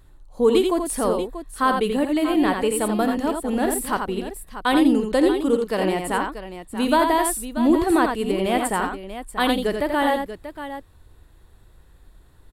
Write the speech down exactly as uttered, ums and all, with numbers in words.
होलिकोत्सव हा बिघडलेले नातेसंबंध पुनर्स्थापित आणि नूतनीकृत करण्याचा, विवादास मूठमाती देण्याचा आणि गतकाळात